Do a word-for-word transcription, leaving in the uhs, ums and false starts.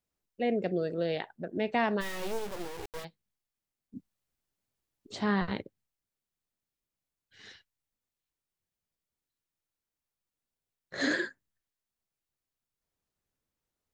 เล่นกับหนูอีกเลยอ่ะแบบไม่กล้ามายุ่งกับหนูอีกเลยใช่